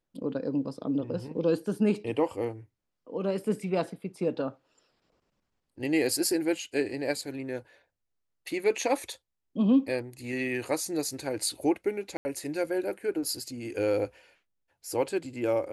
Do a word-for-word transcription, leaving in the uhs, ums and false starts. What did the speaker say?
oder irgendwas anderes? Mhm. Oder ist das nicht Ja doch, ähm oder ist das diversifizierter? Ne, ne, es ist in Wirtsch äh, in erster Linie Viehwirtschaft. Mhm. Ähm, die Rassen, das sind teils Rotbünde, teils Hinterwälder Kühe. Das ist die, äh, Sorte, die die da